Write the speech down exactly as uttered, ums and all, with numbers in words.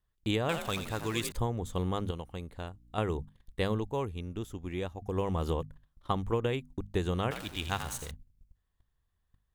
ইয়াৰ সংখ্যাগৰিষ্ঠ মুছলমান জনসংখ্যা আৰু তেওঁলোকৰ হিন্দু চুবুৰীয়াসকলৰ মাজত সাম্প্ৰদায়িক উত্তেজনাৰ ইতিহাস আছে।